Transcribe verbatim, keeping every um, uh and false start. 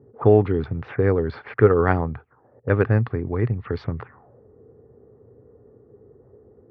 Soldiers and sailors stood around, evidently waiting for something.